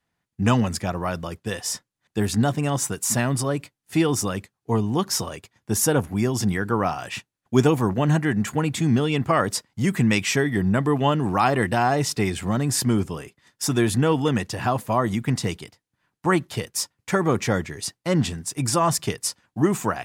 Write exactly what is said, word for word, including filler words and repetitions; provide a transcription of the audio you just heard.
No one's got a ride like this. There's nothing else that sounds like, feels like, or looks like the set of wheels in your garage. With over one hundred twenty-two million parts, you can make sure your number one ride or die stays running smoothly. So there's no limit to how far you can take it. Brake kits, turbochargers, engines, exhaust kits, roof racks,